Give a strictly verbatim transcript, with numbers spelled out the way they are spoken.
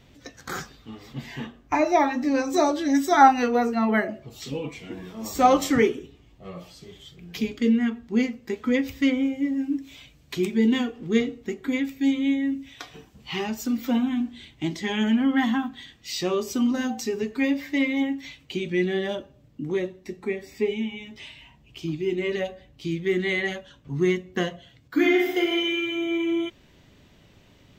I tried to do a sultry song, it wasn't gonna work. Sultry. Oh, sultry. Oh, sultry. Keeping up with the Griffin. Keeping up with the Griffin. Have some fun and turn around. Show some love to the Griffin. Keeping it up with the Griffin. Keeping it up, keeping it up with the Griffin.